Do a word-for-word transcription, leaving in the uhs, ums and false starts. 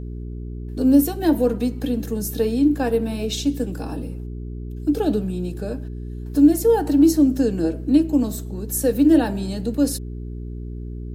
Dumnezeu mi-a vorbit printr-un străin care mi-a ieșit în cale. Într-o duminică, Dumnezeu a trimis un tânăr necunoscut să vină la mine după